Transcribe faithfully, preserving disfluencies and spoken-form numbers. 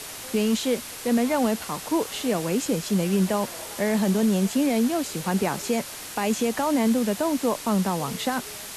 原因是人们认为跑酷是有危险性的运动，而很多年轻人又喜欢表现，把一些高难度的动作放到网上，